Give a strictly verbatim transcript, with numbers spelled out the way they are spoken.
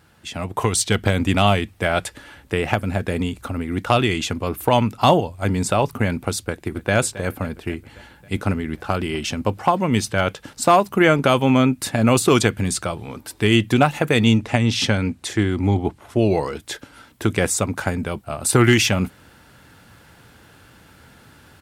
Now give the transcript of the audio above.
Of course, Japan denied that they haven't had any economic retaliation. But from our, I mean, South Korean perspective, that's definitely economic retaliation. But problem is that South Korean government and also Japanese government, they do not have any intention to move forward to get some kind of uh, solution.